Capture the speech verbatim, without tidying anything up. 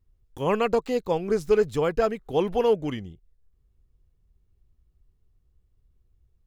কর্ণাটকে কংগ্রেস দলের জয়টা আমি কল্পনাও করিনি!